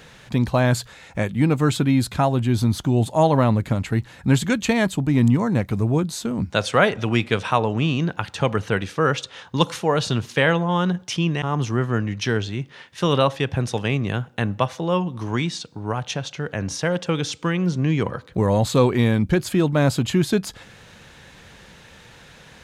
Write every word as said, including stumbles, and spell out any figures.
class at universities, colleges, and schools all around the country. And there's a good chance we'll be in your neck of the woods soon. That's right. The week of Halloween, October thirty-first. Look for us in Fairlawn, T-Nams River, New Jersey, Philadelphia, Pennsylvania, and Buffalo, Greece, Rochester, and Saratoga Springs, New York. We're also in Pittsfield, Massachusetts,